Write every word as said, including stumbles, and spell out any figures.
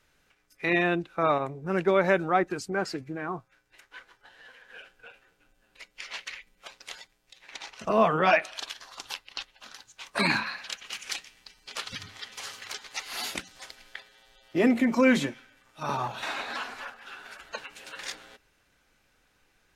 And uh, I'm going to go ahead and write this message now. All right. In conclusion, uh,